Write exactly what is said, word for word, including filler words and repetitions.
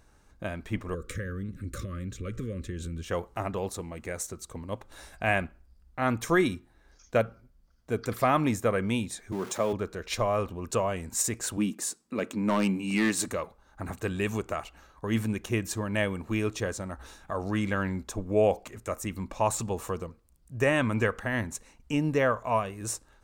Um, people who are caring and kind, like the volunteers in the show, and also my guest that's coming up. Um, and three, that that the families that I meet who are told that their child will die in six weeks, like nine years ago, and have to live with that. Or even the kids who are now in wheelchairs and are, are relearning to walk, if that's even possible for them. Them and their parents, in their eyes,